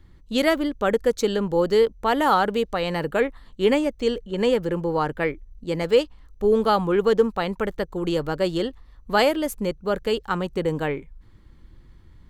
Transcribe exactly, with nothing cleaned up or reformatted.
இரவில் படுக்கச் செல்லும்போது பல ஆர்.வி. பயனர்கள் இணையத்தில் இணைய விரும்புவார்கள், எனவே பூங்கா முழுவதும் பயன்படுத்தக்கூடிய வகையில் வயர்லெஸ் நெட்வொர்க்கை அமைத்திடுங்கள்.